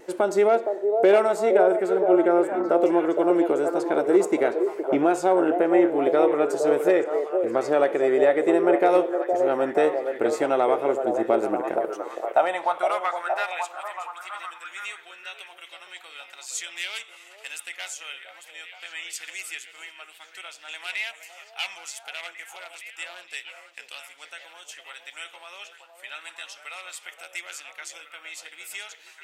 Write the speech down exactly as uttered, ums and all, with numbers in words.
expansivas, pero aún así, cada vez que salen publicados datos macroeconómicos de estas características, y más aún el P M I publicado por el H S B C, en base a la credibilidad que tiene el mercado, pues obviamente presiona a la baja los principales mercados. También en cuanto a Europa, comentarles, como decimos al principio también del vídeo, buen dato macroeconómico durante la sesión de hoy. En este caso hemos tenido P M I servicios y P M I manufacturas en Alemania. Ambos esperaban que fueran respectivamente en torno a cincuenta coma ocho y cuarenta y nueve coma dos. Finalmente han superado las expectativas. En el caso del P M I servicios